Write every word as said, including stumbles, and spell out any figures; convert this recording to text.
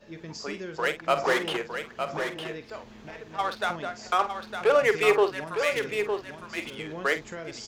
You can see there's break, like, upgrade kit, break, upgrade kit. So, power stop dot com. Fill in your vehicles, fill in your vehicles information. Use break.